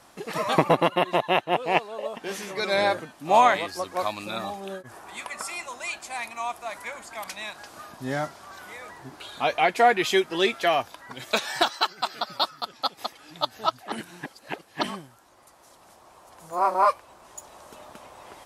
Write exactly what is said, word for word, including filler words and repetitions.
This is gonna happen. More. Oh, look, look, coming now. You can see the leech hanging off that goose coming in. Yeah. I, I tried to shoot the leech off.